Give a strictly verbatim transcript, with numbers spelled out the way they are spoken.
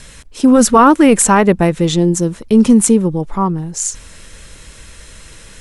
He was wildly excited by visions of inconceivable promise.